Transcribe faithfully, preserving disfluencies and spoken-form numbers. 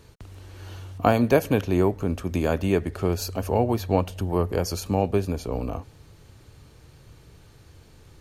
I am definitely open to the idea because I've always wanted to work as a small business owner.